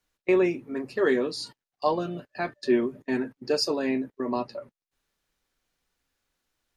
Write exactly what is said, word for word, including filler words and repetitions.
Haile Menkerios, Ulan Abtu and Desilaine Ramato.